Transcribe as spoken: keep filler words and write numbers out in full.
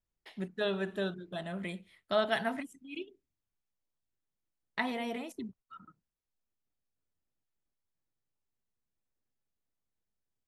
Betul, betul tuh Kak Nofri. Kalau Kak Nofri sendiri, akhir-akhir ini sibuk.